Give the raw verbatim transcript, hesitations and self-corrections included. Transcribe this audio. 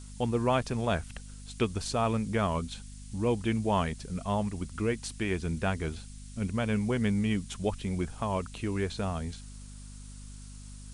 On the right and left stood the silent guards, robed in white and armed with great spears and daggers, and men and women mutes watching with hard, curious eyes.